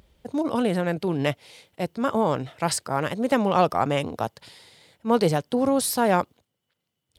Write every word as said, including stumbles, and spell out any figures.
Että mulla oli sellainen tunne, että mä oon raskaana, että miten mulla alkaa menkat. Me oltiin siellä Turussa ja